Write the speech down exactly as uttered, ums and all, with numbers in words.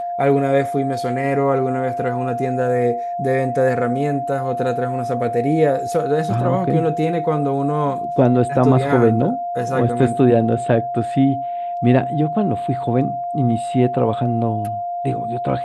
Alguna vez fui mesonero, alguna vez trabajé en una tienda de, de venta de herramientas, otra trabajé en una zapatería. So- de esos Ah, trabajos ok. que uno tiene cuando uno Cuando está está más joven, estudiando. ¿no? O está Exactamente. estudiando, exacto, sí. Mira, yo cuando fui joven inicié trabajando, digo, yo trabajé